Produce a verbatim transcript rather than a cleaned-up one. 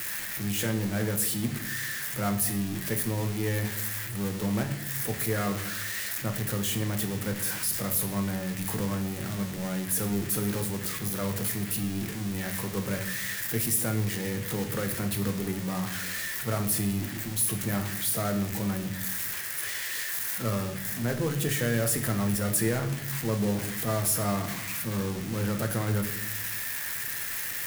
Ničania najviac chýb v rámci technológie v dome, pokiaľ napríklad ešte nemáte vopred spracované vykurovanie alebo aj celú, celý rozvod zdravotechniky nejako dobre prechystaný, že to projektanti urobili iba v rámci stupňa v stavebnom konaní. E, najdôležitejšia je asi kanalizácia, lebo tá sa, e, tá kanalizácia